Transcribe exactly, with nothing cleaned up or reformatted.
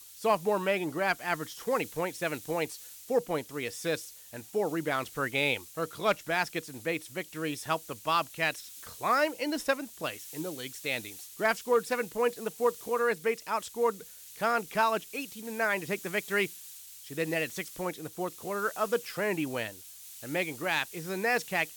Sophomore Megan Graff averaged twenty point seven points, four point three assists, and four rebounds per game. Her clutch baskets and Bates victories helped the Bobcats climb into seventh place in the league standings. Graff scored seven points in the fourth quarter as Bates outscored Conn College eighteen to nine to take the victory. She then netted six points in the fourth quarter of the Trinity win. And Megan Graff is the NESCAC